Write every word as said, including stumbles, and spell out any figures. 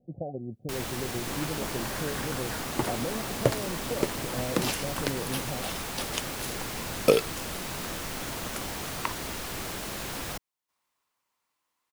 quality of players delivered, even if they can't deliver, uh, may have to play on foot. Uh, it's not going to impact.